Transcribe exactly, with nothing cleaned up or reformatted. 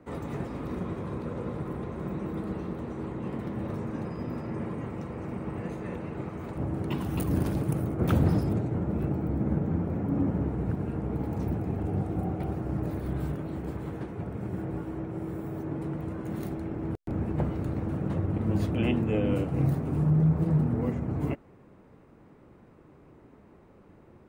Clean the